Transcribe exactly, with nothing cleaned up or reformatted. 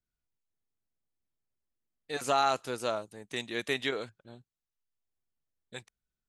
Exato, exato. Entendi, eu entendi. o- é.